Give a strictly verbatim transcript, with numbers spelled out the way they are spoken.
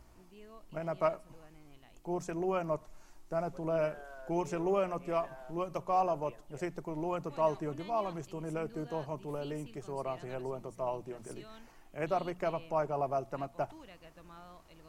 Mennäänpä kurssin luennot. Tänne tulee kurssin luennot ja luentokalvot. Ja sitten kun luentotaltiointi valmistuu, niin löytyy tuohon tulee linkki suoraan siihen luentotaltiointiin. Eli ei tarvitse käydä paikalla välttämättä.